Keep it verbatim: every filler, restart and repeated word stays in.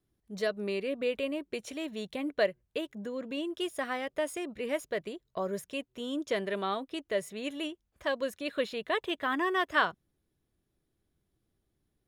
जब मेरे बेटे ने पिछले वीकेंड पर एक दूरबीन की सहायता से बृहस्पति और उसके तीन चंद्रमाओं की तस्वीर ली तब उसकी खुशी का ठिकाना न था।